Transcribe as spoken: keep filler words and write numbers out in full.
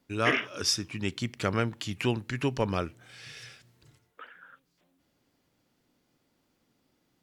Là, c'est une équipe quand même qui tourne plutôt pas mal.